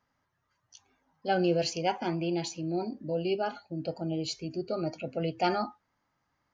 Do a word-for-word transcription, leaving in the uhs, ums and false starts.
La Universidad Andina Simón Bolívar junto con el Instituto Metropolitano